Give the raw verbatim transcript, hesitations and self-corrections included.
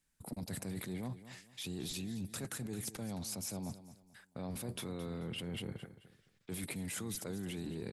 contact avec les gens, j'ai j'ai eu une très très belle expérience, sincèrement. Euh, en fait, euh, je- je- je- j'ai vu qu'une chose, t'as vu, j'ai